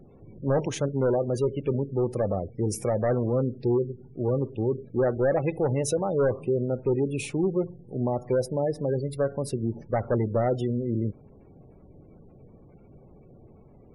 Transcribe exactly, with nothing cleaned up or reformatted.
não puxando para o meu lado, mas a equipe é muito boa o trabalho. Eles trabalham o ano todo, o ano todo, e agora a recorrência é maior, porque no período de chuva o mato cresce mais, mas a gente vai conseguir dar qualidade e